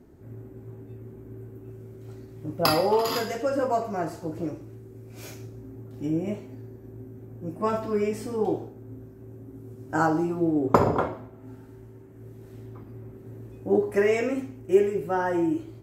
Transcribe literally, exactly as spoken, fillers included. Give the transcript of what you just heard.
Vou pra outra, depois eu boto mais um pouquinho. E enquanto isso, ali o, o creme, ele vai